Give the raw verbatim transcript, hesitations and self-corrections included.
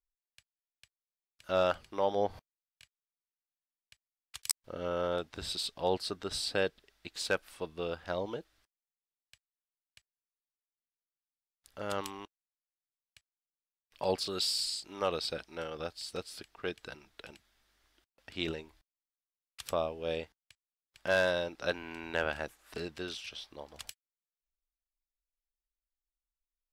Uh, normal. Uh, this is also the set except for the helmet. Um, also it's not a set. No, that's that's the crit and and healing far away. And I never had th this is just normal.